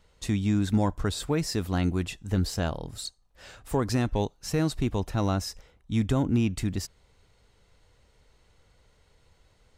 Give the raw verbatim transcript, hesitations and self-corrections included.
to use more persuasive language themselves. For example, salespeople tell us, you don't need to decide.